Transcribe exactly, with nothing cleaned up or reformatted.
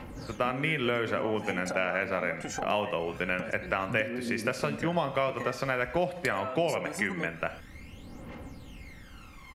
Tämä on niin löysä uutinen, tämä Hesarin autouutinen, että on tehty. Siis tässä on juman kautta, tässä näitä kohtia on kolmekymmentä.